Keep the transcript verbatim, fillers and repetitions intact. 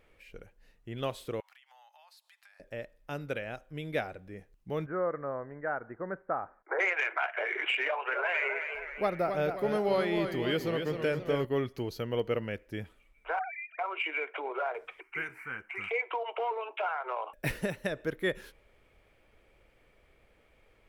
Il nostro primo ospite è Andrea Mingardi. Buongiorno Mingardi, come sta? Bene, ma eh, ci chiamo per lei? Guarda, Guarda eh, come, come vuoi, vuoi tu, io sono io contento sono... col tu, se me lo permetti. Dai, chiamiamoci del tu, dai. Perfetto. Ti sento un po' lontano. Perché...